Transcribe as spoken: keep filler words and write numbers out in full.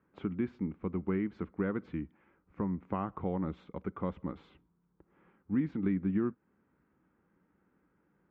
to listen for the waves of gravity from far corners of the cosmos. Recently, the European